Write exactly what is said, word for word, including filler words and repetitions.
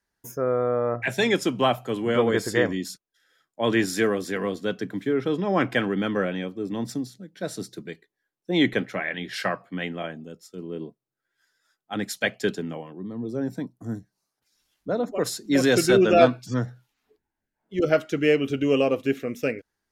Uh, I think it's a bluff because we always see game. these all these zero zeros that the computer shows. No one can remember any of this nonsense. Like chess is too big. I think you can try any sharp main line that's a little unexpected and no one remembers anything. But of course, easier said than done. You have to be able to do a lot of different things.